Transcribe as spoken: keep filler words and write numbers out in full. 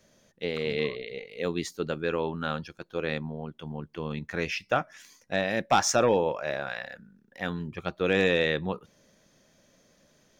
e, e ho visto davvero una, un giocatore molto molto in crescita. eh, Passaro è, è un giocatore mo-